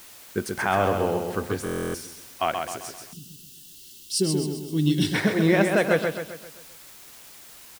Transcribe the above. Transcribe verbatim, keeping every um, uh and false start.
that's palatable for business audiences. So when you when you ask that question,